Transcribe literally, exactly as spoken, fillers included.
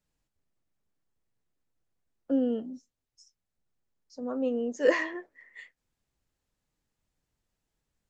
嗯，什么名字？